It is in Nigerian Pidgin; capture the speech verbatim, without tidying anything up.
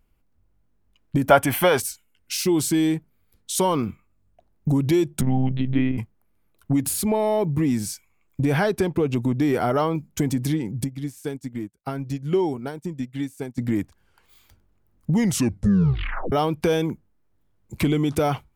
The thirty-first show say sun go dey through the day with small breeze. The high temperature go dey around twenty-three degrees centigrade and the low nineteen degrees centigrade. Wind suppose around ten kilometers